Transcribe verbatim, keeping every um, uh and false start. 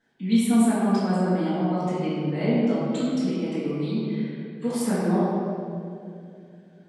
huit cent cinquante-trois hommes ayant remporté des nouvelles dans toutes les catégories pour seulement